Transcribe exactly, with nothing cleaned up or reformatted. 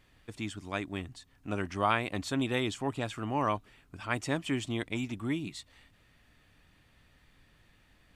fifties with light winds. Another dry and sunny day is forecast for tomorrow with high temperatures near eighty degrees.